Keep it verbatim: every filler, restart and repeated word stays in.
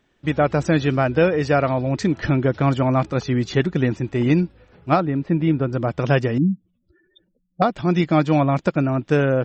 Bidata Sanjimanda, Ejarang Longtin Kanga Kanjong Latrashi, Cheduk Lensintain, Nga Limtin Dim Donzabatajain. At Handi Kanjong Lartakanant,